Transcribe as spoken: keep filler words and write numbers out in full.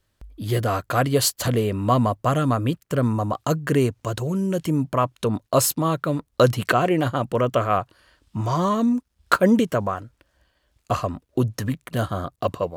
यदा कार्यस्थले मम परममित्रं मम अग्रे पदोन्नतिं प्राप्तुम् अस्माकं अधिकारिणः पुरतः मां खण्डितवान्, अहम् उद्विग्नः अभवम्।